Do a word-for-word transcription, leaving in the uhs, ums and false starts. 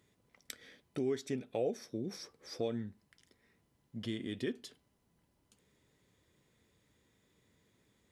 Durch den Aufruf von gedit